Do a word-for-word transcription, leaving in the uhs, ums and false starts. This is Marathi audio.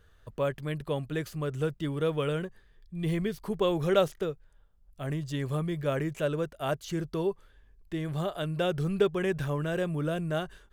अपार्टमेंट कॉम्प्लेक्समधलं तीव्र वळण नेहमीच खूप अवघड असतं आणि जेव्हा मी गाडी चालवत आत शिरतो, तेव्हा अंदाधुंदपणे धावणाऱ्या मुलांना